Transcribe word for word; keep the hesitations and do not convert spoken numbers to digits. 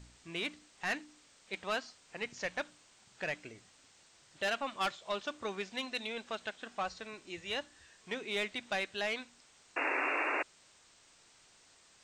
need, and it was and it's set up correctly. Terraform also provisioning the new infrastructure faster and easier. New E L T pipeline